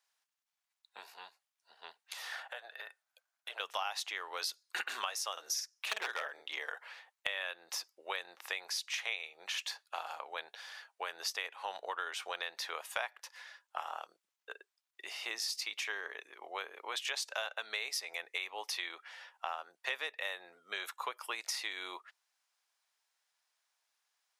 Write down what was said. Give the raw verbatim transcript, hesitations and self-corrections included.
Mm-hmm. Mm-hmm. And, you know, last year was my son's kindergarten year. And when things changed, uh, when when the stay-at-home orders went into effect, um, his teacher w- was just uh, amazing and able to um, pivot and move quickly to